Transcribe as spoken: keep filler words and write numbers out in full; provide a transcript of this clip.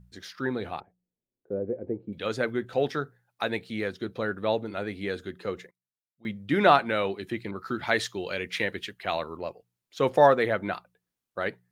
is extremely high. I, th- I think he does have good culture. I think he has good player development. And I think he has good coaching. We do not know if he can recruit high school at a championship caliber level. So far, they have not, right?